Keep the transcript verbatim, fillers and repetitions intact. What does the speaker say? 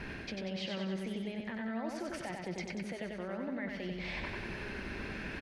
joining Sherwin this evening and are also expected to consider Verona Murphy